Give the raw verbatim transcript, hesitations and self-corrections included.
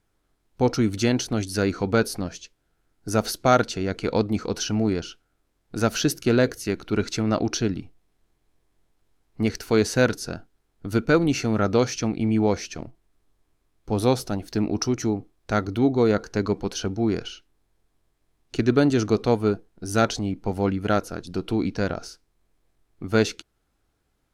Poczuj wdzięczność za ich obecność, za wsparcie, jakie od nich otrzymujesz, za wszystkie lekcje, których cię nauczyli. Niech twoje serce wypełni się radością i miłością. Pozostań w tym uczuciu tak długo, jak tego potrzebujesz. Kiedy będziesz gotowy, zacznij powoli wracać do tu i teraz. Weź